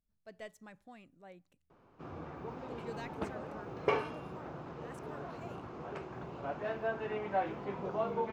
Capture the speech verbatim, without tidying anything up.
But that's my point. Like, if you're that concerned with her, ask her, hey.